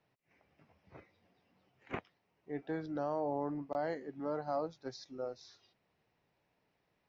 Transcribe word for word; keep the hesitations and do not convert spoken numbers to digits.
It is now owned by Inverhouse Distillers.